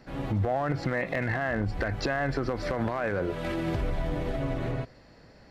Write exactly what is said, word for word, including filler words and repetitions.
Bonds may enhance the chances of survival.